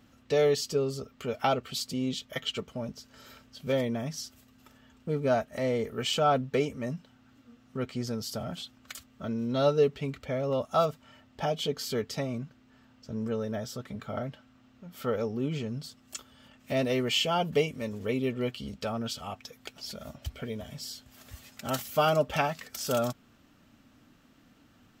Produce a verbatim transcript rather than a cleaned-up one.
Darius Stills out of Prestige, extra points. It's very nice. We've got a Rashad Bateman, Rookies and Stars. Another pink parallel of Patrick Surtain. It's a really nice looking card for Illusions. And a Rashad Bateman rated rookie, Donruss Optic. So, pretty nice. Our final pack, so